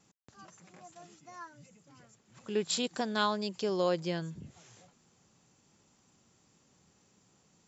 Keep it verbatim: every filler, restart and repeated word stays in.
включи канал никелодеон